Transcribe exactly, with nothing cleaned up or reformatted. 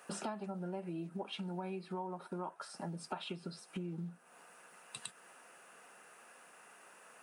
standing on the levee, watching the waves roll off the rocks and the splashes of spume.